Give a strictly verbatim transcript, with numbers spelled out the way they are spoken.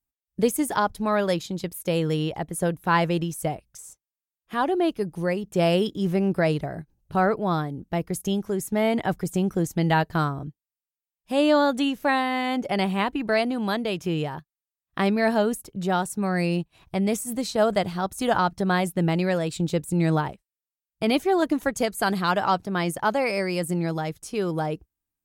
This is Optimal Relationships Daily, episode five eighty-six. How to Make a Great Day Even Greater, Part one, by Christine Klusman of Christine Klusman dot com. Hey, O L D friend, and a happy brand new Monday to ya. I'm your host, Joss Marie, and this is the show that helps you to optimize the many relationships in your life. And if you're looking for tips on how to optimize other areas in your life too, like